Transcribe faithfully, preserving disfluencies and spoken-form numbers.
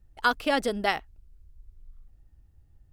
आखेआ जंदा ऐ।